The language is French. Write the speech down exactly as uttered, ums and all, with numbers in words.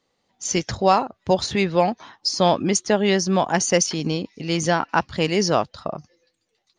Ces trois poursuivants sont mystérieusement assassinés les uns après les autres.